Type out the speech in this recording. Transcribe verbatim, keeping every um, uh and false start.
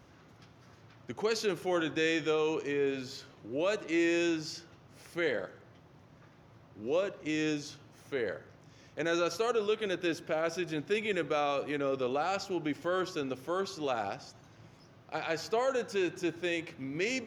The question for today, though, is what is fair? What is fair? And as I started looking at this passage and thinking about, you know, the last will be first and the first last, I started to, to think maybe